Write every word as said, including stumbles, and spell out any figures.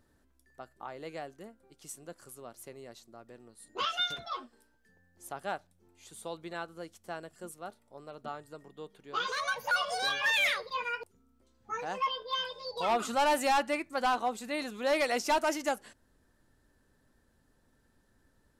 Bak aile geldi. İkisinde kızı var. Senin yaşında haberin olsun. Sakar. Şu sol binada da iki tane kız var. Onlara daha önceden burada oturuyoruz. He? Komşulara ziyarete gitme, daha komşu değiliz. Buraya gel, eşya taşıyacağız.